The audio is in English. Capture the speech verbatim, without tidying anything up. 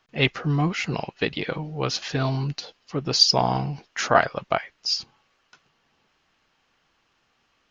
A promotional video was filmed for the song "Trilobites".